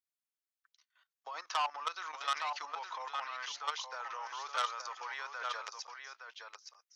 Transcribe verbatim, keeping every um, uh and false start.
با این تعاملات روزانه‌ای که او با کارکنانش داشت در راهرو، در غذاخوری یا در جلسات